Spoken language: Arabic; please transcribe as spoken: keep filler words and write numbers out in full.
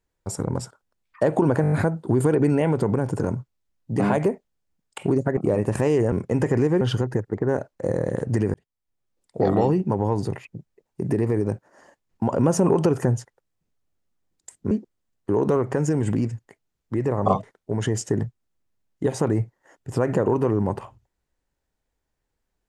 مثلا مثلا اكل مكان حد، وفي فرق بين نعمه ربنا هتترمى. دي اه. حاجه، ودي حاجه. يعني تخيل يعني انت كدليفري، انا شغلت قبل كده دليفري، اه. والله ما بهزر. الدليفري ده م- مثلا الاوردر اتكنسل، الاوردر اتكنسل مش بايدك، بايد اه. العميل ومش هيستلم. يحصل ايه؟ بترجع الاوردر للمطعم.